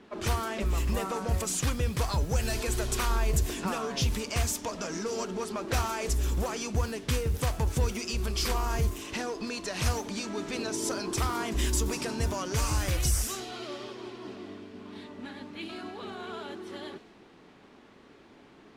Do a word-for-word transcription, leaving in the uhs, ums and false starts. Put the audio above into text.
Never one for swimming, but I went against the tide. No G P S, but the Lord was my guide. Why you wanna give up before you even try? Help me to help you within a certain time, so we can live our lives.